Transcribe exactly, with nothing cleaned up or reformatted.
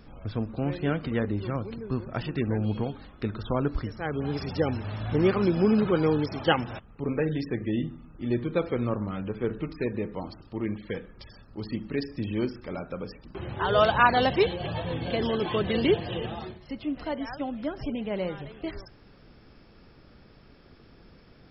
Nous sommes conscients qu'il y a des gens qui peuvent acheter nos moutons, quel que soit le prix. Pour Ndeye Lissa Gueye, il est tout à fait normal de faire toutes ces dépenses pour une fête aussi prestigieuse qu'à la Tabaski. C'est une tradition bien sénégalaise.